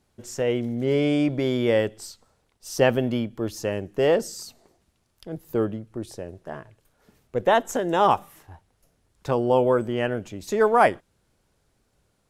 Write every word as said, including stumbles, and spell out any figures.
Let's say maybe it's seventy percent this and thirty percent that. But that's enough to lower the energy. So you're right.